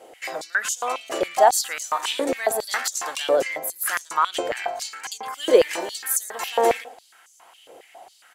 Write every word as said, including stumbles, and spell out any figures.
commercial, industrial, and residential developments in Santa Monica, including LEED certified